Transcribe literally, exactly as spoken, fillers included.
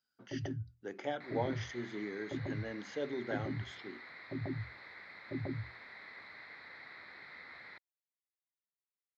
The cat washed his ears and then settled down to sleep.